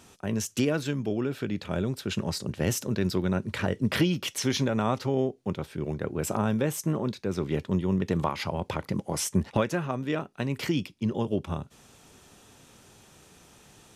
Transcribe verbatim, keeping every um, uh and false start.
eines der Symbole für die Teilung zwischen Ost und West und den sogenannten Kalten Krieg zwischen der NATO unter Führung der U S A im Westen und der Sowjetunion mit dem Warschauer Pakt im Osten. Heute haben wir einen Krieg in Europa.